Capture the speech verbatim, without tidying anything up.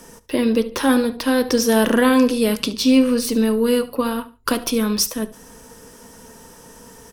Pembe tano tatu za rangi ya kijivu zimewekwa kati ya mstari.